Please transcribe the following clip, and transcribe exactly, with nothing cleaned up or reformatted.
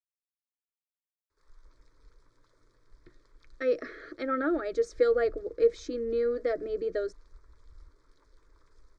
I, I don't know. I just feel like if she knew that maybe those